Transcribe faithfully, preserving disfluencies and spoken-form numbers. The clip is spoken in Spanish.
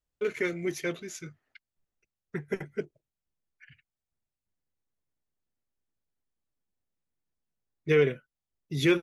Es que dan mucha risa. Ya verá. Yo